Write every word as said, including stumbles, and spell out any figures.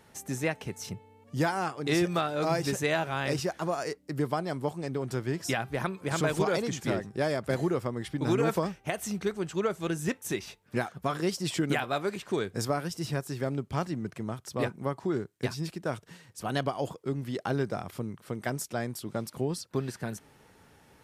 Das Dessertkätzchen. Ja, und immer ich, irgendein ich, Dessert rein. Ich, aber wir waren ja am Wochenende unterwegs. Ja, wir haben, wir haben bei Rudolf gespielt. Tagen. Ja, ja, bei Rudolf haben wir gespielt. Rudolf, in Hannover. Herzlichen Glückwunsch, Rudolf wurde siebzig. Ja, war richtig schön. Ja, war wirklich cool. Es war richtig herzlich. Wir haben eine Party mitgemacht. Es war, ja. war cool. Hätte ja. ich nicht gedacht. Es waren aber auch irgendwie alle da, von, von ganz klein zu ganz groß. Bundeskanzler.